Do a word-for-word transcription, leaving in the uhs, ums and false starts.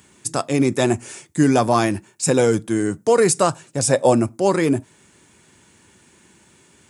eniten, kyllä vain se löytyy Porista ja se on Porin